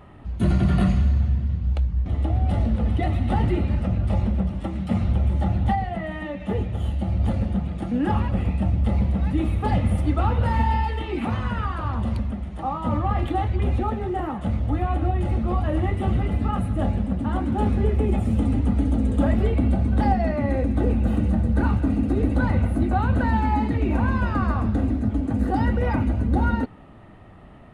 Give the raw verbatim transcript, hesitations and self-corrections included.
Get ready! Epic! Lock! Defense! Give up belly! Ha! Alright, let me show you now. We are going to go a little bit faster. And perfect beat. Ready? Epic! Lock! Defense! Give up belly! Ha! Très bien! One!